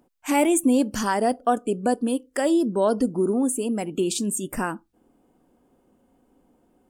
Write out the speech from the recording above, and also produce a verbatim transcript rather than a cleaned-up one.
Harris ने भारत और तिब्बत में कई बौद्ध गुरुओं से मेडिटेशन सीखा।